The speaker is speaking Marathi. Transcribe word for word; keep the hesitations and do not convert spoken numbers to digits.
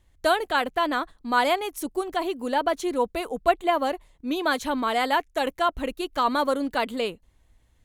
तण काढताना माळ्याने चुकून काही गुलाबाची रोपे उपटल्यावर मी माझ्या माळ्याला तडकाफडकी कामावरून काढले.